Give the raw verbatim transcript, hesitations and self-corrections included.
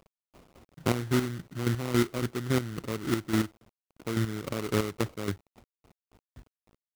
Mae hi'n mwynhau erbyn hyn ar iddi poeni ar y bethau.